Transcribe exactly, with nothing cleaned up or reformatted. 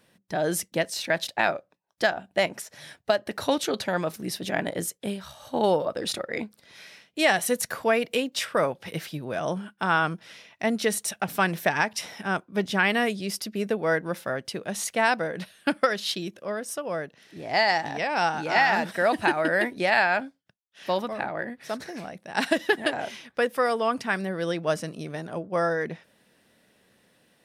does get stretched out. Duh, thanks. But the cultural term of loose vagina is a whole other story. Yes, it's quite a trope, if you will. Um, and just a fun fact, uh, vagina used to be the word referred to a scabbard or a sheath or a sword. Yeah. Yeah. Yeah. Uh, girl power. Yeah. Vulva power. Something like that. Yeah. But for a long time, there really wasn't even a word